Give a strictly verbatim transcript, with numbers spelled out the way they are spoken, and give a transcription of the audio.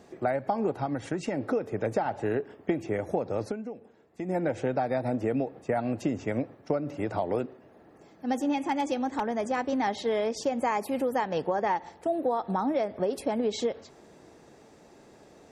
来帮助他们实现个体的价值，并且获得尊重。今天的时事大家谈节目将进行专题讨论。那么今天参加节目讨论的嘉宾呢，是现在居住在美国的中国盲人维权律师。